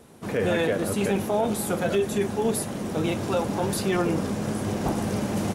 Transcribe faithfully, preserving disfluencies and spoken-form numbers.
Okay, the, I get it. The season okay. forms, so if I do it too close, I'll get little bumps here. And